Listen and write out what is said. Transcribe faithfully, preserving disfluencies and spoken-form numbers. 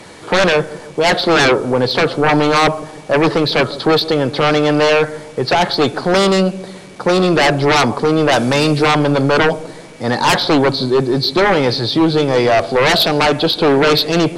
printer, we actually, when it starts warming up, everything starts twisting and turning in there. It's actually cleaning, cleaning that drum, cleaning that main drum in the middle. And it actually, what it's doing is it's using a uh, fluorescent light just to erase any